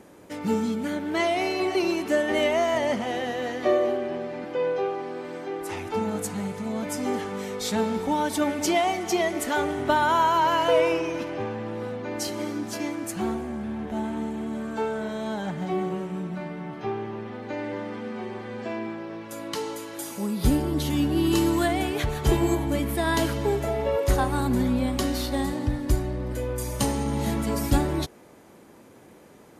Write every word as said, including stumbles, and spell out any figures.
你那美丽的脸，太多太多次生活中渐渐苍白，渐渐苍白。我一直以为不会在乎他们眼神，